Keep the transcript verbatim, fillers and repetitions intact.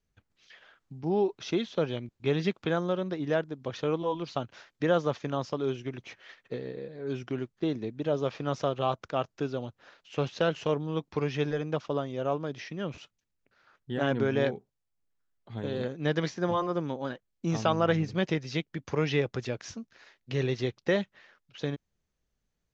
Bu şeyi soracağım. Gelecek planlarında ileride başarılı olursan biraz da finansal özgürlük, e, özgürlük değil de biraz da finansal rahatlık arttığı zaman sosyal sorumluluk projelerinde falan yer almayı düşünüyor musun? Yani Yani böyle bu hani e, ne demek istediğimi anladın mı? O ne? anladım İnsanlara anladım. hizmet edecek bir proje yapacaksın gelecekte. Bu senin